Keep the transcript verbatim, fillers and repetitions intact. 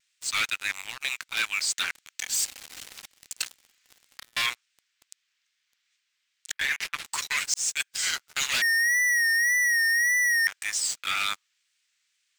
Saturday morning I will start with this. Um, and of course, like this, uh,